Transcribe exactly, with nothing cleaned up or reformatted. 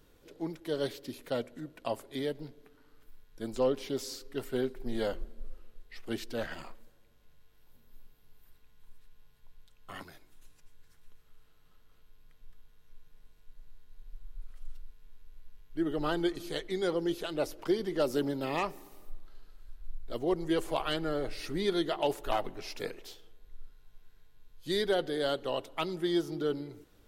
und Gerechtigkeit übt auf Erden, denn solches gefällt mir, spricht der Herr. Amen. Liebe Gemeinde, ich erinnere mich an das Predigerseminar. Da wurden wir vor eine schwierige Aufgabe gestellt. Jeder der dort Anwesenden